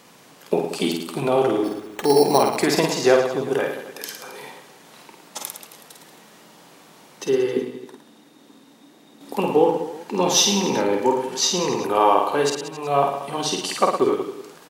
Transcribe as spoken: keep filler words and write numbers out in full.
大きくなると、まあ、きゅうセンチ弱ぐらいですかね。でこのボールの芯がねボール芯が回芯がよんシー規格